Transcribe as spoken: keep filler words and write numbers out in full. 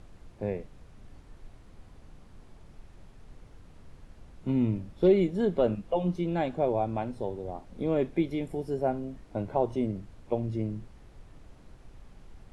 对，嗯，所以日本东京那一块我还蛮熟的啦，因为毕竟富士山很靠近东京。